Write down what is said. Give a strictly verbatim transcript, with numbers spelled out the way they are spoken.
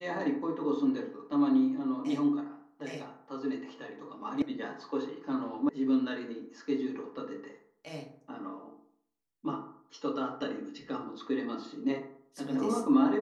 やはりこういうとこ住んでると、たまにあの日本から誰か訪ねてきたりとかもあり、じゃあ少しあの自分なりにスケジュールを立てて、あのまあ人と会ったりの時間も作れますしね。だからうまく回れ